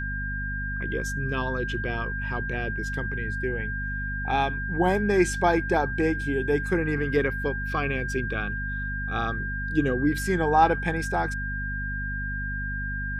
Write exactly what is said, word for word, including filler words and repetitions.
I guess, knowledge about how bad this company is doing. Um, when they spiked up big here, they couldn't even get a full financing done. Um, you know, we've seen a lot of penny stocks